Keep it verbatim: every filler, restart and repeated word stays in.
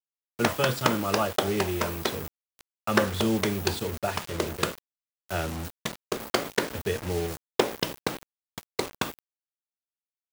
for the first time in my life, really, I'm sort of, I'm absorbing the sort of back end of it um, a bit more.